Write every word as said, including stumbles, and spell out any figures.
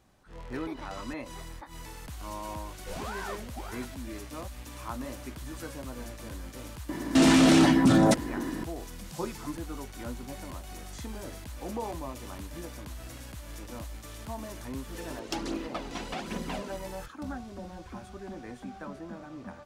배운 다음에 어, 승리를 내기 위해서 밤에 기숙사 생활을 하셨는데 않고 거의 밤새도록 연습했던 것 같아요. 침을 어마어마하게 많이 흘렸던 것 같아요. 그래서 처음에 다닌 소리가 날 때 제 생각에는 하루만이면 다 소리를 낼 수 있다고 생각을 합니다.